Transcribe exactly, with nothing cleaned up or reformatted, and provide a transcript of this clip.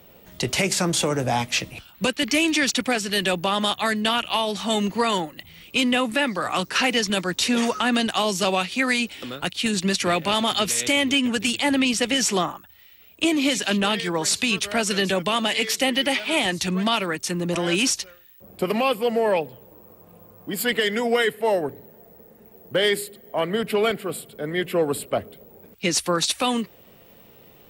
to take some sort of action. But the dangers to President Obama are not all homegrown. In November, al-Qaeda's number two, Ayman al-Zawahiri, accused Mister Obama of standing with the enemies of Islam. In his inaugural speech, President Obama extended a hand to moderates in the Middle East. To the Muslim world, we seek a new way forward based on mutual interest and mutual respect. His first phone